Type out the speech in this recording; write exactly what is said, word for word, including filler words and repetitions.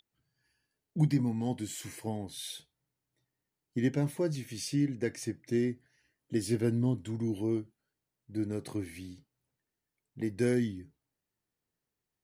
ou des moments de souffrance. Il est parfois difficile d'accepter les événements douloureux de notre vie, les deuils,